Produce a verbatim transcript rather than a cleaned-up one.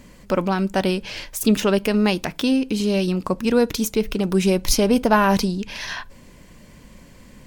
Problém tady s tím člověkem mají taky, že jim kopíruje příspěvky nebo že je převytváří.